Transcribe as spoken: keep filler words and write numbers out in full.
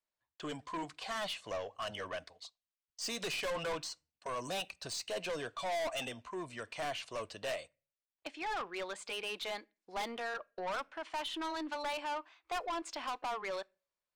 to improve cash flow on your rentals. See the show notes for a link to schedule your call and improve your cash flow today. If you're a real estate agent, lender, or professional in Vallejo that wants to help our real